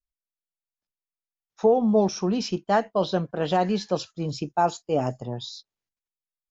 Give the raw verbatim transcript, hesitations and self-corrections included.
Fou molt sol·licitat pels empresaris dels principals teatres.